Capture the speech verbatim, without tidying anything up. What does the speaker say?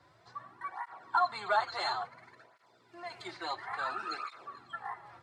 I'll be right down. Make yourself come.